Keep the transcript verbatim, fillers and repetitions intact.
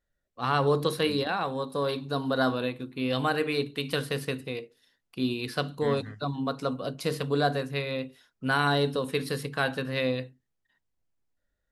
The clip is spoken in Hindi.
हाँ वो तो सही है, हाँ वो तो एकदम बराबर है, क्योंकि हमारे भी एक टीचर्स ऐसे थे कि सबको हम्म हम्म। एकदम मतलब अच्छे से बुलाते थे, ना आए तो फिर से सिखाते थे।